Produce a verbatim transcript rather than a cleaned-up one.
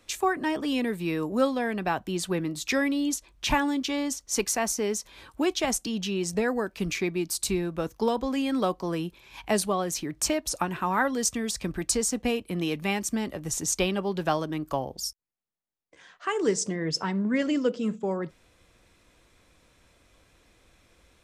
Each fortnightly interview, we'll learn about these women's journeys, challenges, successes, which S D Gs their work contributes to both globally and locally, as well as hear tips on how our listeners can participate in the advancement of the Sustainable Development Goals. Hi, listeners. I'm really looking forward